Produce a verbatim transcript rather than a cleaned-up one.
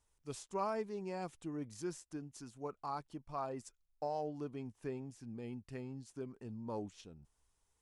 The striving after existence is what occupies all living things and maintains them in motion.